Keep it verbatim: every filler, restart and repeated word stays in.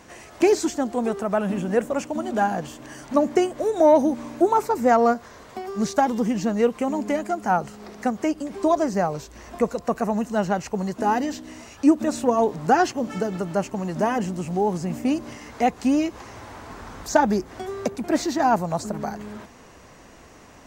Quem sustentou meu trabalho no Rio de Janeiro foram as comunidades. Não tem um morro, uma favela no estado do Rio de Janeiro que eu não tenha cantado. Cantei em todas elas, porque eu tocava muito nas rádios comunitárias e o pessoal das, das comunidades, dos morros, enfim, é que, sabe, é que prestigiava o nosso trabalho.